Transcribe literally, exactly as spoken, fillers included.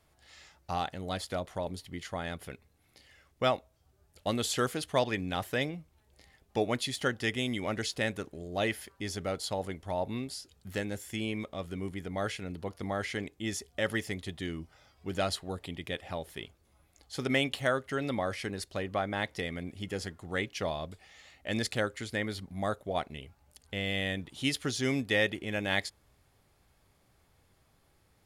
uh, and lifestyle problems to be triumphant? Well, on the surface, probably nothing. But once you start digging, you understand that life is about solving problems. Then the theme of the movie The Martian and the book The Martian is everything to do with us working to get healthy. So the main character in The Martian is played by Matt Damon. He does a great job. And this character's name is Mark Watney. And he's presumed dead in an accident.